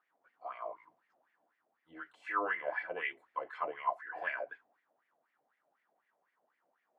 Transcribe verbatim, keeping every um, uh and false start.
You're curing a headache by cutting off your head.